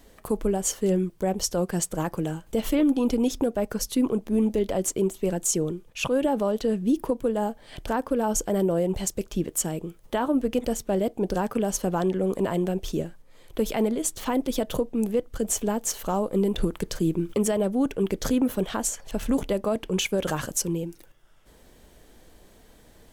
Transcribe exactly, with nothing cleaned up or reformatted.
Coppolas Film Bram Stokers Dracula. Der Film diente nicht nur bei Kostüm und Bühnenbild als Inspiration. Schröder wollte, wie Coppola, Dracula aus einer neuen Perspektive zeigen. Darum beginnt das Ballett mit Draculas Verwandlung in einen Vampir. Durch eine List feindlicher Truppen wird Prinz Vlads Frau in den Tod getrieben. In seiner Wut und getrieben von Hass verflucht er Gott und schwört Rache zu nehmen.